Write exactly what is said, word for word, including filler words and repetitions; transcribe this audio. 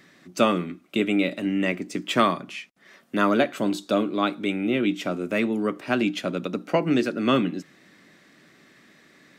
dome, giving it a negative charge. Now, electrons don't like being near each other. They will repel each other. But the problem is at the moment is